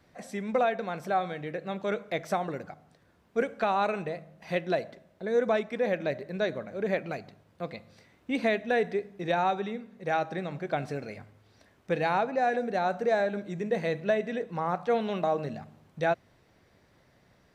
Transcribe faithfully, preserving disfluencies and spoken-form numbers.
സിമ്പിളായിട്ട് മനസ്സിലാവാൻ വേണ്ടിയിട്ട് നമുക്കൊരു എക്സാമ്പിൾ എടുക്കാം. ഒരു കാറിൻ്റെ ഹെഡ്ലൈറ്റ് അല്ലെങ്കിൽ ഒരു ബൈക്കിൻ്റെ ഹെഡ്ലൈറ്റ് എന്തായിക്കോട്ടെ, ഒരു ഹെഡ്ലൈറ്റ്. ഓക്കെ, ഈ ഹെഡ്ലൈറ്റ് രാവിലെയും രാത്രിയും നമുക്ക് കൺസിഡർ ചെയ്യാം. ഇപ്പോൾ രാവിലെ ആയാലും രാത്രി ആയാലും ഇതിൻ്റെ ഹെഡ്ലൈറ്റിൽ മാറ്റമൊന്നും ഉണ്ടാവുന്നില്ല.